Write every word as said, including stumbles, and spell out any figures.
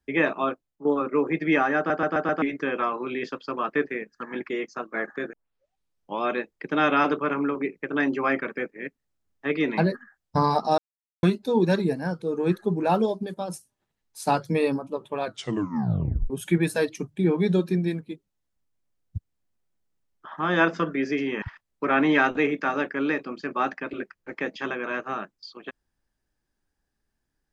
ठीक है। और वो रोहित भी आ जाता था, था, था, था रोहित राहुल ये सब सब आते थे, सब मिलके एक साथ बैठते थे। और कितना रात भर हम लोग कितना एंजॉय करते थे, है कि नहीं। अरे हाँ, और रोहित तो उधर ही है ना, तो रोहित को बुला लो अपने पास, साथ में मतलब थोड़ा अच्छा लगेगा। उसकी भी शायद छुट्टी होगी दो तीन दिन की। हाँ यार, सब बिजी ही है। पुरानी यादें ही ताज़ा कर ले, तुमसे बात कर ले करके अच्छा लग रहा था, सोचा